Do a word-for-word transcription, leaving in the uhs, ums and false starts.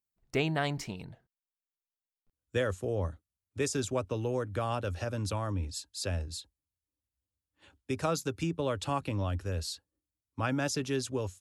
Day nineteen. Therefore, this is what the Lord God of heaven's armies says. Because the people are talking like this, my messages will